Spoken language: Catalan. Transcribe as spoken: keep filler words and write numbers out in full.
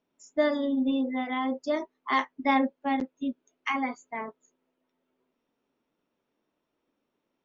del lideratge del partit a l'estat.